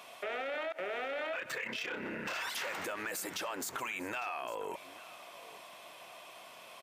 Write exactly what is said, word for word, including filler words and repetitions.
Attention, check the message on screen now.